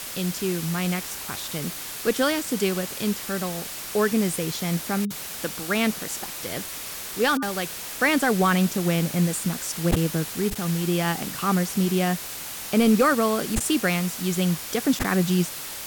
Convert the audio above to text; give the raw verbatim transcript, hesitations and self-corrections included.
into my next question, which really has to do with internal organization from the brand perspective. We all know, like, brands are wanting to win in this next wave of retail media and commerce media. And in your role, you see brands using different strategies